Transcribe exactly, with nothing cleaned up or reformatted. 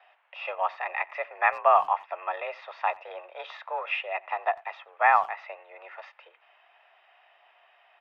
She was an active member of the Malay Society in each school she attended as well as in university.